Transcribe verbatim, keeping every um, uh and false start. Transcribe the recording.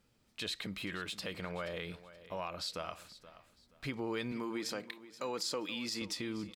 just computers taking away a lot of stuff. People in movies like, oh, it's so easy to